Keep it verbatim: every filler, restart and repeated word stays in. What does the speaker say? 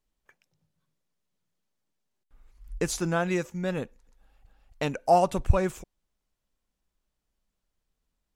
It's the ninetieth minute, and all to play for.